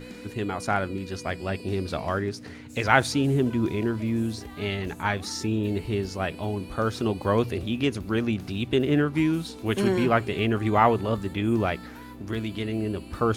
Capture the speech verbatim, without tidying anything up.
with him outside of me just like liking him as an artist is I've seen him do interviews and I've seen his like own personal growth, and he gets really deep in interviews, which mm. would be like the interview I would love to do, like really getting into personal